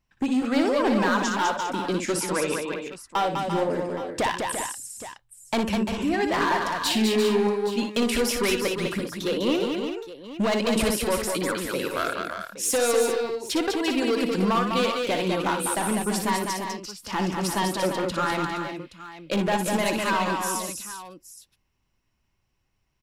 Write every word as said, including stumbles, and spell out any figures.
But you really want to match up the interest rate of your debts and compare that to the interest rate that you could gain when interest works in your favor. So typically if you look at the market, getting about seven percent, ten percent over time, investment accounts,